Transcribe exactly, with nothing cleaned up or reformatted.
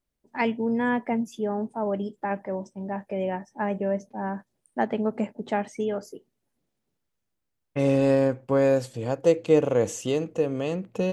¿Alguna canción favorita que vos tengas que digas, ah, yo esta la tengo que escuchar sí o sí? Eh, pues fíjate que recientemente